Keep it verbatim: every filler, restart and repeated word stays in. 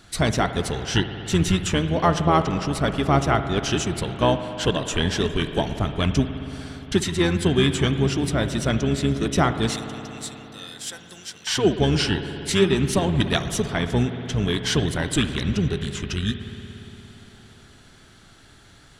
菜价格走势，近期全国二十八种蔬菜批发价格持续走高，受到全社会广泛关注。这期间，作为全国蔬菜集散中心和价格行政中心的山东省寿光市接连遭遇两次台风，成为受灾最严重的地区之一。